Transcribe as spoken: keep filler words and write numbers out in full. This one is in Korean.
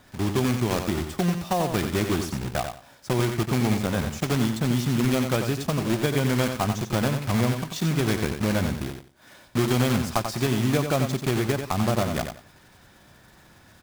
노동조합이 총파업을 예고했습니다. 서울교통공사는 최근 이천이십육 년까지 천오백여 명을 감축하는 경영혁신 계획을 내놨는 뒤 노조는 사측의 인력 감축 계획에 반발하며